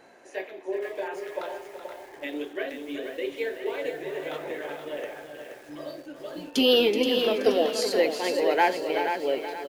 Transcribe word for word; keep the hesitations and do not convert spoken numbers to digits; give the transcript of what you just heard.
Second quarter basketball. And with Redfield, they care quite a bit about their athletics. Damn, he got the most sick. Thank God, that's what I